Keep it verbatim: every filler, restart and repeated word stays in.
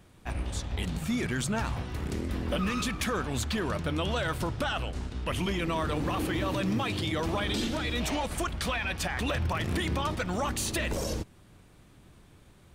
In theaters now. The Ninja Turtles gear up in the lair for battle. But Leonardo, Raphael, and Mikey are riding right into a Foot Clan attack led by Bebop and Rocksteady.